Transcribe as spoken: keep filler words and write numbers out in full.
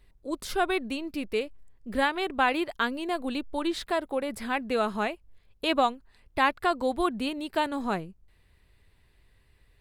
উৎসবের দিনটিতে, গ্রামের বাড়ির আঙিনাগুলি পরিষ্কার করে ঝাঁট দেওয়া হয় এবং টাটকা গোবর দিয়ে নিকানো হয়।